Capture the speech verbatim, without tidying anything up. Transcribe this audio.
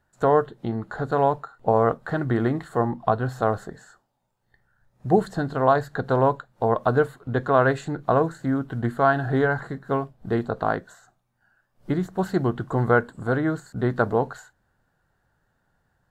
stored in catalog or can be linked from other sources. Both centralized catalog or other declaration allows you to define hierarchical data types. It is possible to convert various data blocks